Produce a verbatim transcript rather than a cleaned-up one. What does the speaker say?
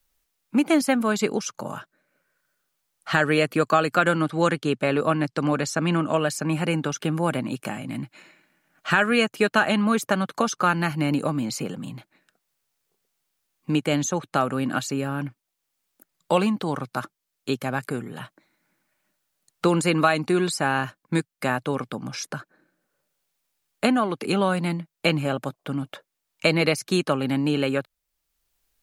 Miten sen voisi uskoa? Harriet, joka oli kadonnut vuorikiipeilyonnettomuudessa minun ollessani hädintuskin vuoden ikäinen. Harriet, jota en muistanut koskaan nähneeni omin silmin. Miten suhtauduin asiaan? Olin turta, ikävä kyllä. Tunsin vain tylsää, mykkää turtumusta. En ollut iloinen, en helpottunut, en edes kiitollinen niille, jotka